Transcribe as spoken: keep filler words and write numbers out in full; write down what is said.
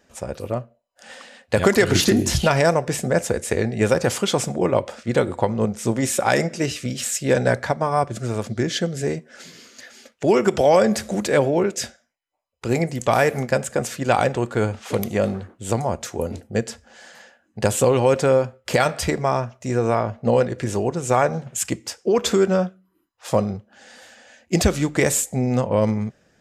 Zeit, oder? Da ja, könnt ihr richtig. bestimmt nachher noch ein bisschen mehr zu erzählen. Ihr seid ja frisch aus dem Urlaub wiedergekommen und so wie es eigentlich, wie ich es hier in der Kamera bzw. auf dem Bildschirm sehe, wohlgebräunt, gut erholt, bringen die beiden ganz, ganz viele Eindrücke von ihren Sommertouren mit. Das soll heute Kernthema dieser neuen Episode sein. Es gibt O-Töne von Interviewgästen, ähm,